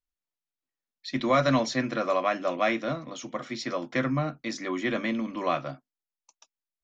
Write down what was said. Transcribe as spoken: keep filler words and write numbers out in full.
Situada en el centre de la vall d'Albaida, la superfície del terme és lleugerament ondulada.